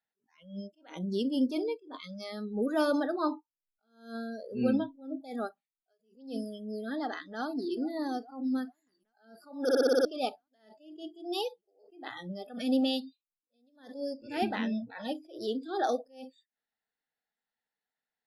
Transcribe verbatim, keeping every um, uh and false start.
bạn cái bạn diễn viên chính ấy, cái bạn uh, mũ rơm mà đúng không? Uh, ừ. quên mất quên mất tên rồi. Thì nhiều người nói là bạn đó diễn uh, không uh, không được cái đẹp uh, cái cái cái nét của cái bạn uh, trong anime. Nhưng mà tôi thấy bạn bạn ấy diễn khá là ok.